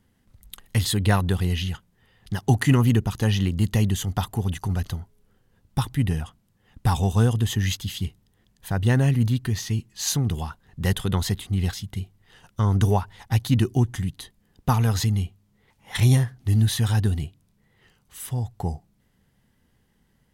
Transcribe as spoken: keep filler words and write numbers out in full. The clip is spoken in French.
Elle se garde de réagir, n'a aucune envie de partager les détails de son parcours du combattant. Par pudeur, par horreur de se justifier, Fabiana lui dit que c'est son droit d'être dans cette université, un droit acquis de haute lutte, par leurs aînés. Rien ne nous sera donné. Foco.